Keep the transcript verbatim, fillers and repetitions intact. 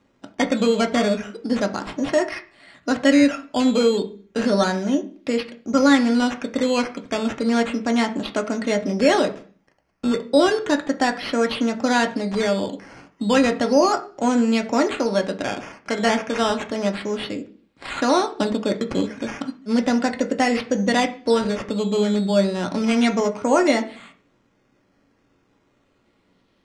Это был, во-первых, безопасный секс, во-вторых, он был желанный, то есть была немножко тревожка, потому что не очень понятно, что конкретно делать, и он как-то так все очень аккуратно делал. Более того, он не кончил в этот раз, когда я сказала, что нет, слушай, все, он такой, окей, хорошо. Мы там как-то пытались подбирать позы, чтобы было не больно, у меня не было крови.